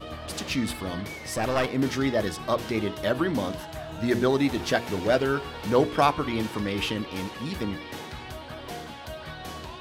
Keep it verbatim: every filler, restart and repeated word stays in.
to choose from, satellite imagery that is updated every month, the ability to check the weather, know property information, and even